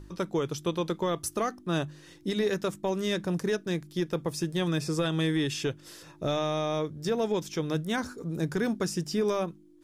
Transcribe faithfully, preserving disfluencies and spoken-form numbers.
такое? Это что-то такое абстрактное? Или это вполне конкретные какие-то повседневные осязаемые вещи? Дело вот в чем. На днях Крым посетила